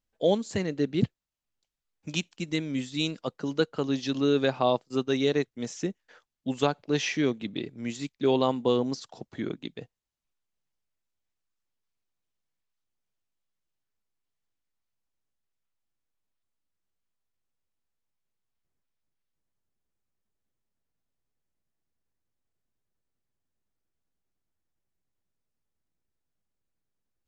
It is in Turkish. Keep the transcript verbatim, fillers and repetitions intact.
on senede bir gitgide müziğin akılda kalıcılığı ve hafızada yer etmesi uzaklaşıyor gibi. Müzikle olan bağımız kopuyor gibi.